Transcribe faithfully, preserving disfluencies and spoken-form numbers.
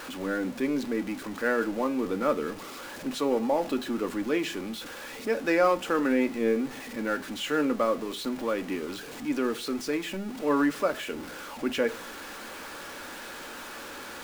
wherein things may be compared one with another, and so a multitude of relations, yet they all terminate in and are concerned about those simple ideas, either of sensation or reflection, which I